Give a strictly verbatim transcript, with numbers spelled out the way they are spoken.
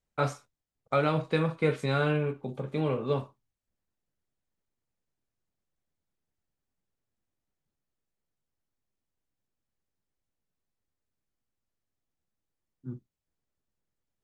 has- hablamos temas que al final compartimos los dos.